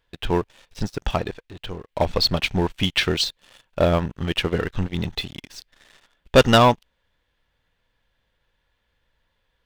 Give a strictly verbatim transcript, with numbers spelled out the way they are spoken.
editor, since the PyDev editor offers much more features um, which are very convenient to use. But now